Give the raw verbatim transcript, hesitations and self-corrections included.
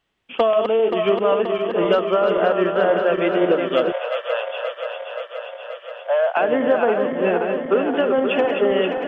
Sualı jurnalist, yazar Əlirzə Ərdəbili ilə müzakirə edəcəyik. Əlirzə bəy, öncədən şey,